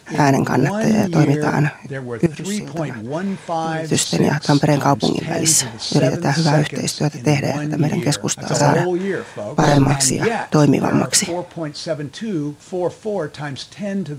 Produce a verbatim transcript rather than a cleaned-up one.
äänenkannattaja ja toimitaan yhdyssiltana ja Tampereen kaupungin välissä. Yritetään hyvää yhteistyötä tehdä ja tätä meidän keskustaa saada paremmaksi ja toimivammaksi.